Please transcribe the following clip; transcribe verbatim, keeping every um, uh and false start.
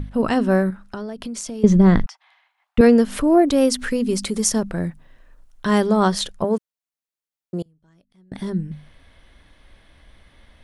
However, all I can say is that, during the four days previous to the supper, I lost all me by M M